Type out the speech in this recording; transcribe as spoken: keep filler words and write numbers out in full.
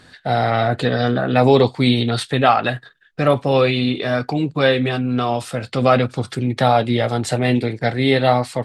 eh, che l- lavoro qui in ospedale, però poi eh, comunque mi hanno offerto varie opportunità di avanzamento in carriera,